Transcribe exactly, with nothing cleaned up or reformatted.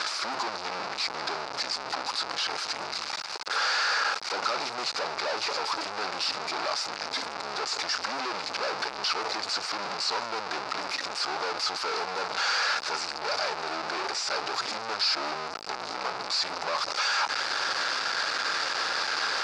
Versuchen, mich mit diesem Buch zu beschäftigen. Da kann ich mich dann gleich auch innerlich in Gelassenheit üben, das Gespüle nicht weiterhin schrecklich zu finden, sondern den Blick insoweit zu verändern, dass ich mir einrede, es sei doch immer schön, wenn jemand Musik macht.